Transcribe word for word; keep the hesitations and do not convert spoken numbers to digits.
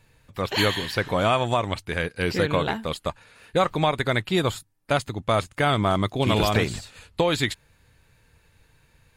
Tuosta joku sekoi. Aivan varmasti hei, ei sekoikin tuosta. Jarkko Martikainen, kiitos tästä, kun pääsit käymään. Me kuunnellaan toisiksi.